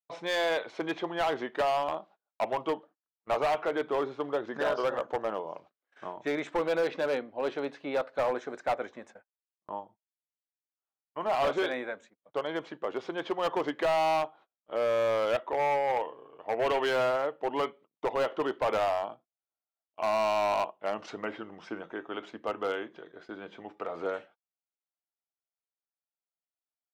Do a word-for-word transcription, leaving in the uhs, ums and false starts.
vlastně se něčemu nějak říká a on to na základě toho, že se mu tak říká, jasně, to tak napomenoval. No. Že když pojmenuješ, nevím, Holešovický jatka, Holešovická tržnice. No. No ne, ale to že není ten případ. To není ten případ, že se něčemu jako říká e, jako hovorově podle toho, jak to vypadá. A já jen přemýšlím, že musí nějaký takovýhle případ být, jak jestli něčemu v Praze.